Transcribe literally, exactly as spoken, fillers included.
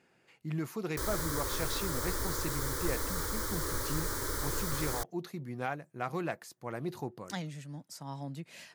Il ne faudrait pas vouloir chercher une responsabilité à tout prix, conclut-il, en suggérant au tribunal la relaxe pour la métropole. Et le jugement sera rendu